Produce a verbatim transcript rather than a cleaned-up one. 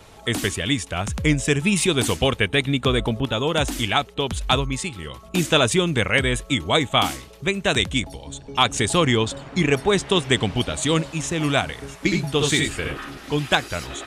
Especialistas en servicio de soporte técnico de computadoras y laptops a domicilio, instalación de redes y Wi-Fi, venta de equipos, accesorios y repuestos de computación y celulares. Pinto System. Contáctanos